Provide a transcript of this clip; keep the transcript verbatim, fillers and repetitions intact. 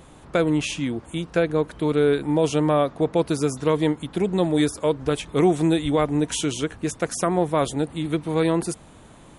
pełni sił i tego, który może ma kłopoty ze zdrowiem i trudno mu jest oddać równy i ładny krzyżyk, jest tak samo ważny i wypływający